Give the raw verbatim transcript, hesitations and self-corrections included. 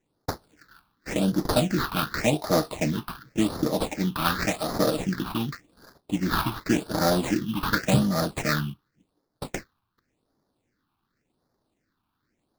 Sein bekanntester Hardcore-Comic dürfte aufgrund dieser Veröffentlichung die Geschichte Reise in die Vergangenheit sein.